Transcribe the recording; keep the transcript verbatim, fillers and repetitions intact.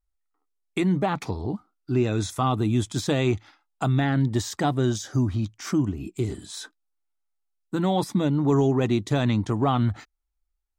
In battle, Leo's father used to say, a man discovers who he truly is. The Northmen were already turning to run,